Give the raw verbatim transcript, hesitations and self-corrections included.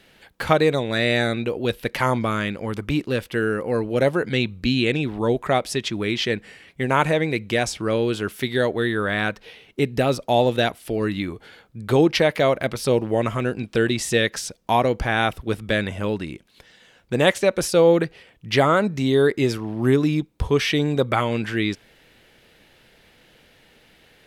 cut in a land with the combine or the beet lifter or whatever it may be, any row crop situation, you're not having to guess rows or figure out where you're at. It does all of that for you. Go check out episode one thirty-six, Autopath with Ben Hildy. The next episode, John Deere is really pushing the boundaries.